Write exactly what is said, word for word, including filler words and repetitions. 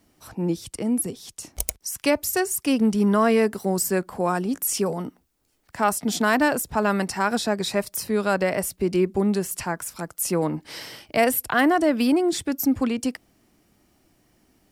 nicht in Sicht. Skepsis gegen die neue Große Koalition. Carsten Schneider ist parlamentarischer Geschäftsführer der S P D-Bundestagsfraktion. Er ist einer der wenigen Spitzenpolitiker,